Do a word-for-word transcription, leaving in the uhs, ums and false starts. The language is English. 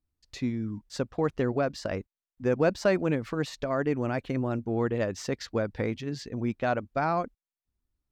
to support their website. The website, when it first started, when I came on board, it had six web pages, and we got about